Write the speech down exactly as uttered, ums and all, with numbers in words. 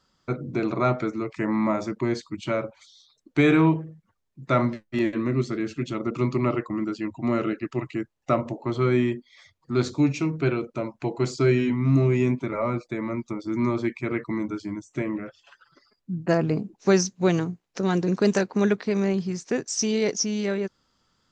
del rap es lo que más se puede escuchar, pero también me gustaría escuchar de pronto una recomendación como de reggae porque tampoco soy, lo escucho, pero tampoco estoy muy enterado del tema, entonces no sé qué recomendaciones tengas. Dale, pues bueno, tomando en cuenta como lo que me dijiste, sí, sí había